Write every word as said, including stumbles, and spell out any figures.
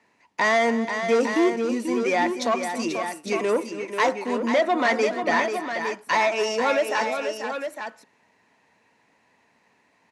and they eat using their chopsticks, you know. I could never manage that. I always had to